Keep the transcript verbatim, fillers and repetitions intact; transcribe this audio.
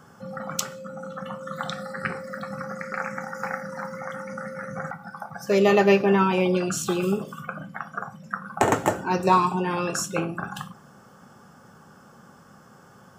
So, ilalagay ko na ngayon yung shrimp. Add lang ako ng shrimp.